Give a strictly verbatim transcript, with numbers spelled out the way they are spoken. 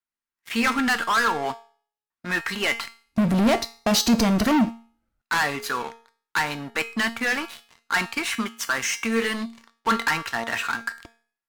vierhundert Euro. Möbliert. Möbliert? Was steht denn drin? Also, ein Bett natürlich, ein Tisch mit zwei Stühlen und ein Kleiderschrank.